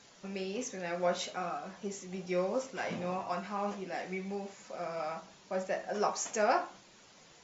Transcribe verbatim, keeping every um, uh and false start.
amazed when I watch uh his videos, like you know on how he like remove uh what's that a lobster